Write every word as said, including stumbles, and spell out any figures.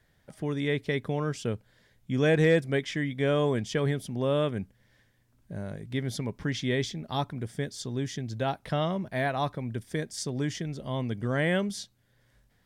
for the A K Corner. So you lead heads, make sure you go and show him some love and uh, give him some appreciation. Occam Defense Solutions dot com, at Occam Defense Solutions on the grams.